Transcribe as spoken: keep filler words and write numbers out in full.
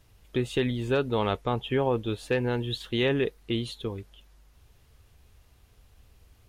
Spécialisa dans la peinture de scènes industrielles et historiques.